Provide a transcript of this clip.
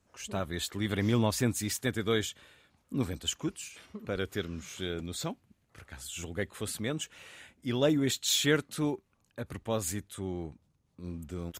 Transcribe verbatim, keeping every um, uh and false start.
Custava este livro em mil novecentos e setenta e dois noventa escudos, para termos uh, noção. Por acaso julguei que fosse menos. E leio este excerto a propósito de um